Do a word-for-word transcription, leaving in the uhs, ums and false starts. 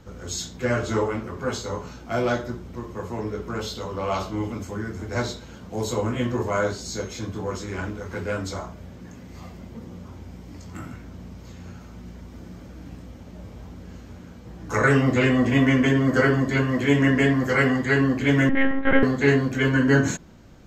a scherzo and a presto. I like to perform the presto, the last movement for you. It has also an improvised section towards the end, a cadenza. Grim glim glim bim grim glim glim bim grim glim glim bim grim glim glim bim.